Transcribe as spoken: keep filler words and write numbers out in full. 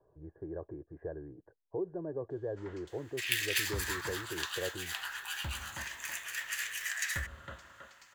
Hétfél a képviselőit. Hozza meg a közeljövő pontos üzleti döntéseit és stratégiát.